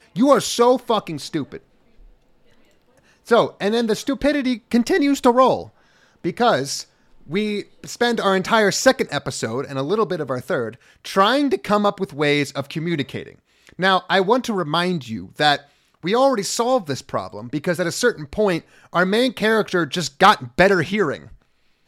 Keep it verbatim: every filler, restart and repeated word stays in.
You are so fucking stupid. So, and then the stupidity continues to roll because we spend our entire second episode and a little bit of our third trying to come up with ways of communicating. Now, I want to remind you that we already solved this problem because at a certain point, our main character just got better hearing.